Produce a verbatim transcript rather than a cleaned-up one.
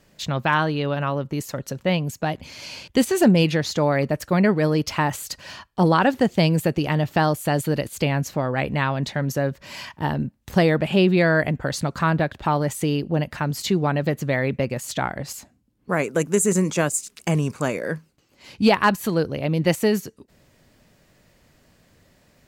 value and all of these sorts of things. But this is a major story that's going to really test a lot of the things that the N F L says that it stands for right now in terms of um, player behavior and personal conduct policy when it comes to one of its very biggest stars. Right. Like, this isn't just any player. Yeah, absolutely. I mean, this is